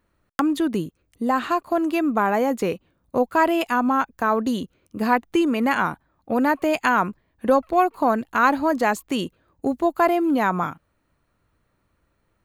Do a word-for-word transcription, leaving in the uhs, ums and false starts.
ᱟᱢ ᱡᱩᱫᱤ ᱞᱟᱦᱟ ᱠᱷᱚᱱ ᱜᱮᱢ ᱵᱟᱰᱟᱭᱟ ᱡᱮ ᱚᱠᱟᱨᱮ ᱟᱢᱟᱜ ᱠᱟᱹᱣᱰᱤ ᱜᱷᱟᱹᱴᱛᱤ ᱢᱮᱱᱟᱜᱼᱟ, ᱚᱱᱟᱛᱮ ᱟᱢ ᱨᱚᱯᱚᱲ ᱠᱷᱚᱱ ᱟᱨᱦᱚᱸ ᱡᱟᱹᱥᱛᱤ ᱩᱯᱚᱠᱟᱨᱮᱢ ᱧᱟᱢᱟ ᱾